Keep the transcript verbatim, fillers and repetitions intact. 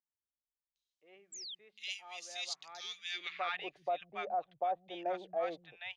एहि विशिष्ट आ व्यावहारिक शिल्पक उत्पत्ति स्पष्ट नहि अछि।